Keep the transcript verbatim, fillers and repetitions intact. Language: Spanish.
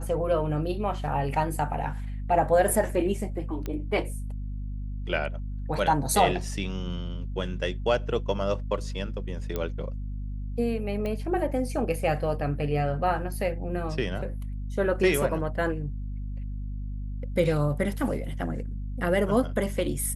seguro de uno mismo ya alcanza para, para poder ser feliz estés con quien estés. Claro. O bueno, estando solo. El cincuenta y cuatro coma dos por ciento piensa igual que vos. Sí, me, me llama la atención que sea todo tan peleado. Va, no sé, uno... Sí, ¿no? yo, yo lo pienso sí, bueno. como tan... Pero, pero está muy bien, está muy bien. A ver, vos preferís